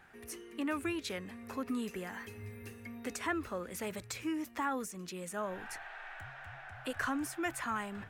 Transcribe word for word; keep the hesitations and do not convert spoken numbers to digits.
in a region called Nubia. The temple is over two thousand years old. It comes from a time